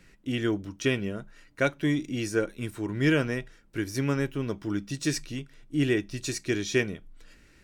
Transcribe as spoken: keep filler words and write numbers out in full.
или обучения, както и за информиране при взимането на политически или етически решения.